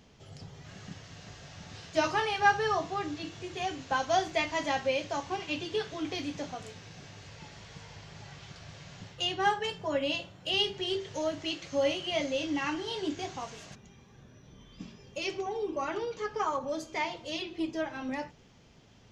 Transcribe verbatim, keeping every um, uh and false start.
যখন এভাবে ওপর দিকটিতে বাবলস দেখা যাবে তখন এটিকে উল্টে দিতে হবে। এভাবে করে এই পিঠ ওই পিঠ হয়ে গেলে নামিয়ে নিতে হবে এবং গরম থাকা অবস্থায় এর ভিতর আমরা